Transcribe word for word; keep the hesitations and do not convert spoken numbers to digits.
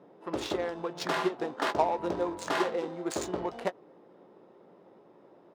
From sharing what you've given, all the notes written, you assume what kept